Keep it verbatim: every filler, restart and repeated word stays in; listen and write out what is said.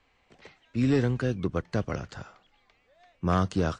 पीले रंग का एक दुपट्टा पड़ा था। मां की